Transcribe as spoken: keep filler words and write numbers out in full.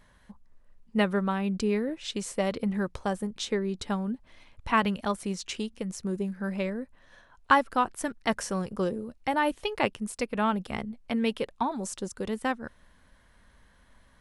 "Never mind, dear," she said in her pleasant, cheery tone, patting Elsie's cheek and smoothing her hair. "I've got some excellent glue, and I think I can stick it on again and make it almost as good as ever."